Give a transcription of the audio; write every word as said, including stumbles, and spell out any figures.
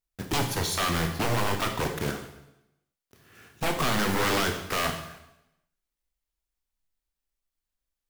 itse saaneet Jumalalta kokea. Jokainen voi laittaa